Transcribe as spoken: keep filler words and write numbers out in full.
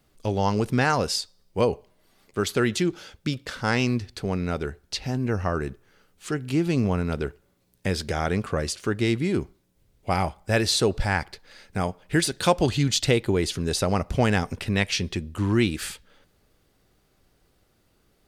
along with malice. Whoa. Verse thirty-two, be kind to one another, tender-hearted, forgiving one another, as God in Christ forgave you. Wow, that is so packed. Now, here's a couple huge takeaways from this I want to point out in connection to grief.